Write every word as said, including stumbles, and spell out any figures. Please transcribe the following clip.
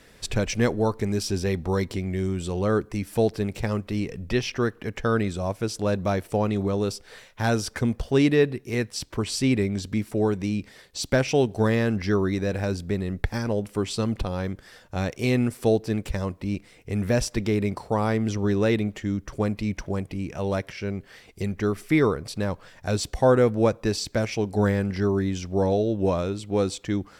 Touch Network, and this is a breaking news alert. The Fulton County District Attorney's Office, led by Fani Willis, has completed its proceedings before the special grand jury that has been impaneled for some time uh, in Fulton County, investigating crimes relating to twenty twenty election interference. Now, as part of what this special grand jury's role was, was to